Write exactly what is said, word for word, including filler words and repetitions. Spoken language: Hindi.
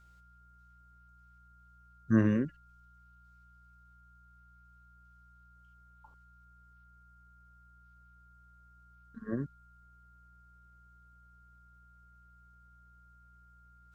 हुँ, हुँ। हुँ।